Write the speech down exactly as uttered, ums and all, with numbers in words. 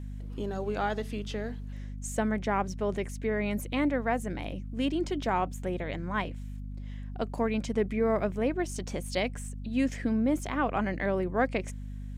You know, we are the future. Summer jobs build experience and a resume, leading to jobs later in life. According to the Bureau of Labor Statistics, youth who miss out on an early work experience